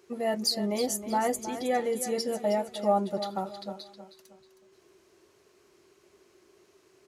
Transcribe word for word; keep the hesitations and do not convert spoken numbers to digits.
werden zunächst meist idealisierte Reaktoren betrachtet.